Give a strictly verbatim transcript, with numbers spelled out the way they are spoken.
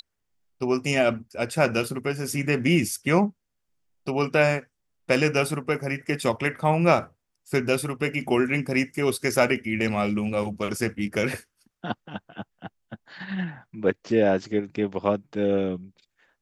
तो बोलती हैं अब अच्छा दस रुपए से सीधे बीस क्यों? तो बोलता है पहले दस रुपए खरीद के चॉकलेट खाऊंगा, फिर दस रुपए की कोल्ड ड्रिंक खरीद के उसके सारे कीड़े मार लूंगा ऊपर से पीकर। बच्चे आजकल के बहुत